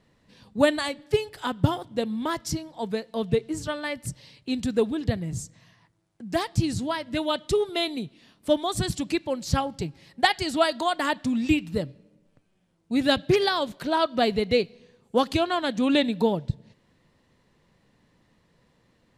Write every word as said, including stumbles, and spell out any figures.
When I think about the marching of the, of the Israelites into the wilderness, that is why there were too many for Moses to keep on shouting. That is why God had to lead them with a pillar of cloud by the day. Wakiona unajua ule ni God.